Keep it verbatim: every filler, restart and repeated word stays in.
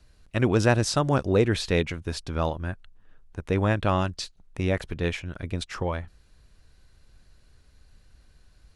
And it was at a somewhat later stage of this development that they went on to the expedition against Troy.